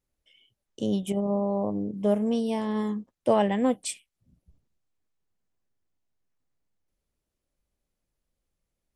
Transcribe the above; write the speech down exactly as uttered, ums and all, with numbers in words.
y yo dormía toda la noche.